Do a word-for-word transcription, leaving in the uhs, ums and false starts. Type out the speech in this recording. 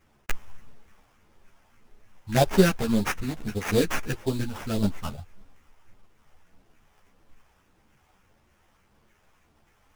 Nadja demonstriert ihre selbst erfundene Schlangenfalle.